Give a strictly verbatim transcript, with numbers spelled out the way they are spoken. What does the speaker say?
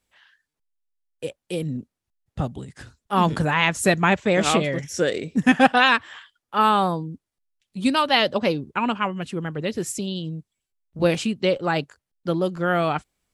in public. Um, because mm-hmm. I have said my fair I share. Was say. um, you know that, okay, I don't know how much you remember. There's a scene where she, they, like, the little girl, I